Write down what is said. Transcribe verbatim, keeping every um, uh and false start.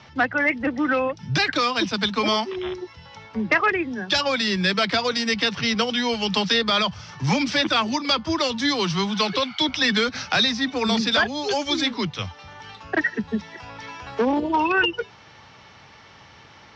Ma collègue de boulot. D'accord, elle s'appelle comment ? Caroline. Caroline. Eh ben Caroline et Catherine en duo vont tenter. Ben alors, vous me faites un roule ma poule en duo. Je veux vous entendre toutes les deux. Allez-y pour lancer la roue. On vous écoute.